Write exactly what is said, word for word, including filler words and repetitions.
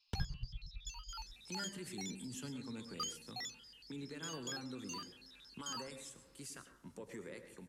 In altri film, in sogni come questo, mi liberavo volando via. Ma adesso, chissà, un po' più vecchio,